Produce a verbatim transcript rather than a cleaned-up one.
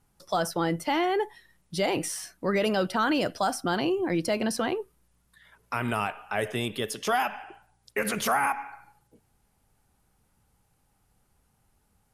plus one ten. Jenks, we're getting Ohtani at plus money. Are you taking a swing? I'm not. I think it's a trap. It's a trap.